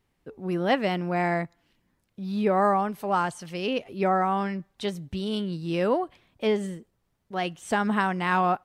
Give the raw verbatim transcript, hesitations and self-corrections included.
we live in, where your own philosophy, your own just being you is like somehow now